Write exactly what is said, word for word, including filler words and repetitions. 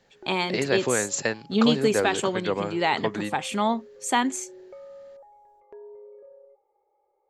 And it's uniquely special when you can do that in a professional sense.